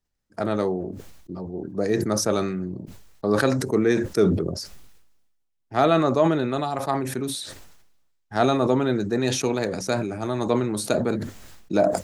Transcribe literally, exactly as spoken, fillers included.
انا لو لو بقيت مثلا، لو دخلت كلية طب مثلا، هل انا ضامن ان انا اعرف اعمل فلوس؟ هل انا ضامن ان الدنيا الشغل هيبقى سهل؟ هل انا ضامن مستقبل؟ لا.